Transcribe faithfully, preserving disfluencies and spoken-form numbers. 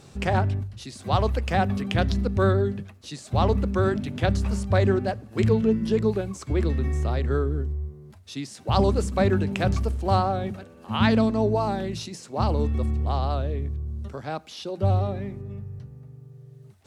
Cat, she swallowed the cat to catch the bird. She swallowed the bird to catch the spider that wiggled and jiggled and squiggled inside her. She swallowed the spider to catch the fly, but I don't know why she swallowed the fly. Perhaps she'll die.